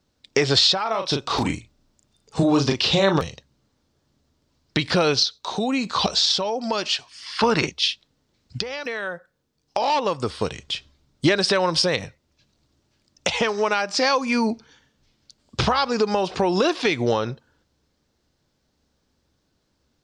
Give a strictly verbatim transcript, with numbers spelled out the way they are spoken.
is a shout out to Cootie, who was the cameraman. Because Cootie caught so much footage, damn near all of the footage. You understand what I'm saying? And when I tell you, probably the most prolific one